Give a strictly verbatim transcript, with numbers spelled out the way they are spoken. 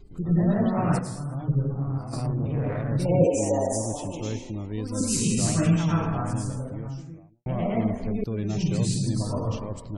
Čovjekima vezani za teritorij naše opštine, naše opštine